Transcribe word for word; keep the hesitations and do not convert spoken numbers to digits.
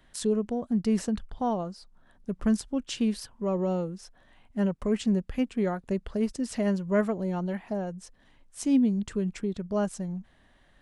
suitable and decent applause. The principal chiefs arose, and approaching the patriarch, they placed his hands reverently on their heads, seeming to entreat a blessing.